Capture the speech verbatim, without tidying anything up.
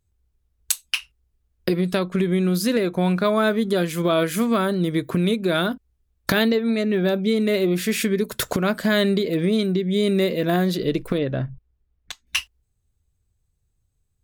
Ebitakuri binuzire kwonka wabirya juba juba nibikuniga kandi ebimwe nibiba byine ebishushu birikutukura kandi ebindi byine erangi erikwera.